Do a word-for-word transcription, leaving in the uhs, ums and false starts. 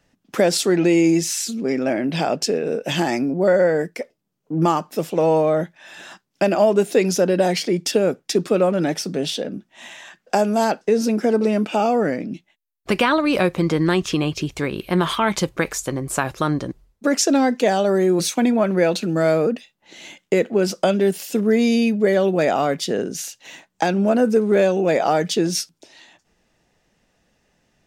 press release. We learned how to hang work, mop the floor, and all the things that it actually took to put on an exhibition. And that is incredibly empowering. The gallery opened in nineteen eighty-three in the heart of Brixton in South London. Brixton Art Gallery was twenty-one Railton Road. It was under three railway arches. And one of the railway arches